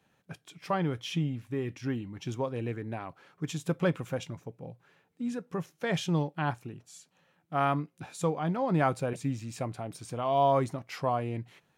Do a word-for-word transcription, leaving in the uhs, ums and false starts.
trying to achieve their dream, which is what they live in now, which is to play professional football. These are professional athletes. Um, so I know on the outside it's easy sometimes to say, oh, he's not trying.